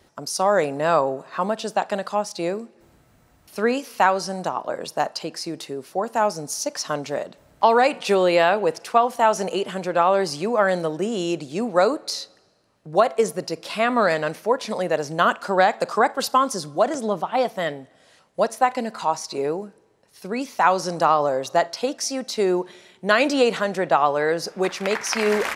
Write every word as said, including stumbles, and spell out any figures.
I'm sorry, no. How much is that gonna cost you? three thousand dollars. That takes you to four thousand six hundred dollars. All right, Julia, with twelve thousand eight hundred dollars, you are in the lead. You wrote, what is the Decameron? Unfortunately, that is not correct. The correct response is, what is Leviathan? What's that gonna cost you? three thousand dollars. That takes you to nine thousand eight hundred dollars, which makes you